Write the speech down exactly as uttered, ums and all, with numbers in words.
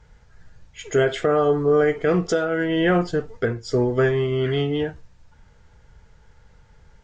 Stretch from Lake Ontario to Pennsylvania.